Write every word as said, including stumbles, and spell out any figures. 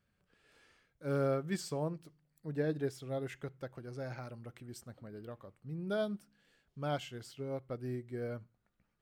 Viszont ugye egyrésztről erősködtek, hogy az E háromra kivisznek majd egy rakat mindent, másrésztről pedig